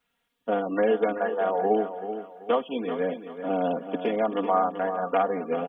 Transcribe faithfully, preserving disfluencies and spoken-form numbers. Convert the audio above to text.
အမေရိကန်နိုင်ငံကိုရောက်ရှိနေတဲ့အဲတချိန်ကမြန်မာနိုင်ငံသားတွေလည်း